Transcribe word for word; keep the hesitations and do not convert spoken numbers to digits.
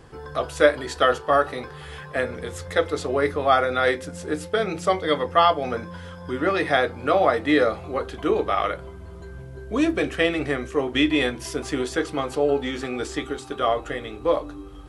upset and he starts barking, and it's kept us awake a lot of nights. It's, it's been something of a problem, and we really had no idea what to do about it. We have been training him for obedience since he was six months old using the Secrets to Dog Training book.